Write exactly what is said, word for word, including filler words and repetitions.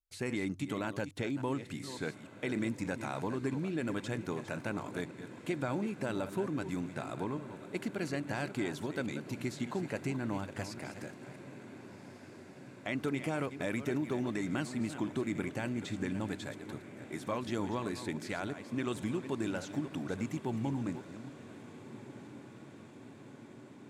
serie intitolata Table Piece, elementi da tavolo del millenovecentottantanove, che va unita alla forma di un tavolo e che presenta archi e svuotamenti che si concatenano a cascata. Anthony Caro è ritenuto uno dei massimi scultori britannici del Novecento e svolge un ruolo essenziale nello sviluppo della scultura di tipo monumentale.